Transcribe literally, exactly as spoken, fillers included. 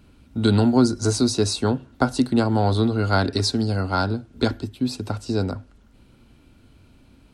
De nombreuses associations, particulièrement en zone rurale et semi-rurale, perpétuent cet artisanat.